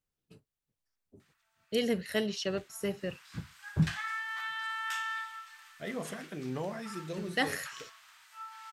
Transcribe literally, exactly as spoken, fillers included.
ايه اللي بيخلي الشباب تسافر؟ ايوه فعلا ان هو عايز يتجوز. الدخل.